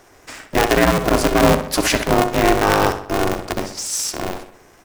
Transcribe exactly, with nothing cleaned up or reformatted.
Já tady jenom rozebral, co všechno je na, tedy s